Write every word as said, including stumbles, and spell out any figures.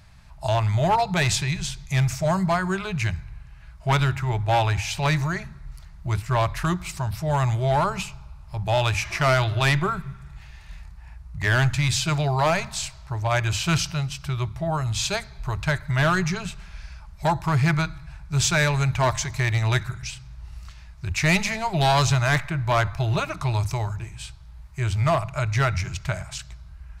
on moral bases informed by religion, whether to abolish slavery, withdraw troops from foreign wars, abolish child labor, guarantee civil rights, provide assistance to the poor and sick, protect marriages, or prohibit the sale of intoxicating liquors. The changing of laws enacted by political authorities is not a judge's task.